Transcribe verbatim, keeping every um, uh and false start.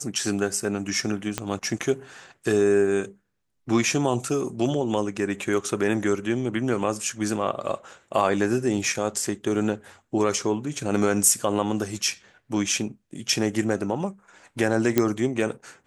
çizim derslerinden düşünüldüğü zaman. Çünkü e, bu işin mantığı bu mu olmalı gerekiyor, yoksa benim gördüğüm mü bilmiyorum. Az buçuk bizim a- a- ailede de inşaat sektörüne uğraş olduğu için hani mühendislik anlamında hiç bu işin içine girmedim ama genelde gördüğüm,